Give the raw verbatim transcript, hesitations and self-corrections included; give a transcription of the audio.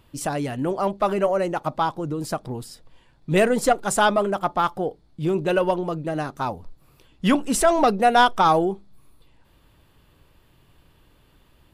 Isaya, nung ang Panginoon ay nakapako doon sa krus, meron siyang kasamang nakapako, yung dalawang magnanakaw. Yung isang magnanakaw,